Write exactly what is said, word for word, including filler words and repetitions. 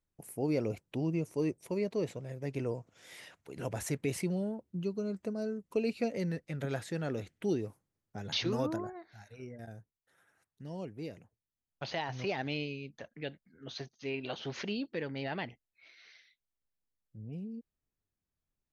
fobia a los estudios, fobia, fobia a todo eso. La verdad que lo, pues, lo pasé pésimo yo con el tema del colegio en, en relación a los estudios, a las Chu. notas, las tareas. No, olvídalo. O sea, No, sí, a mí, t- yo no sé si lo sufrí, pero me iba mal. ni-